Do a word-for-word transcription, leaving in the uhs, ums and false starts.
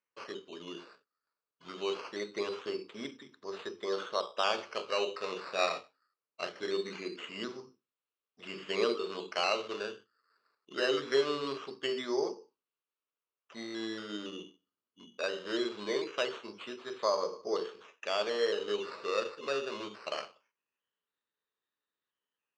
Depois de você ter a sua equipe, você tem a sua tática para alcançar aquele objetivo, de vendas no caso, né? E aí vem um superior que às vezes nem faz sentido, você fala, poxa, esse cara é meu chefe, mas é muito fraco.